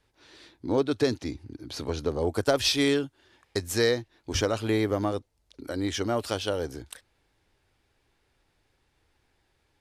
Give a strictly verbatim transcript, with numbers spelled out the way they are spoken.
מאוד אותנטי, בסופו של דבר. הוא כתב שיר, את זה, הוא שלח לי ואמר, אני שומע אותך שר את זה.